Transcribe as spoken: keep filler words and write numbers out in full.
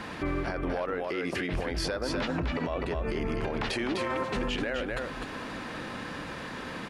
I have the water at eighty-three point seven, the mug at eighty point two, the generic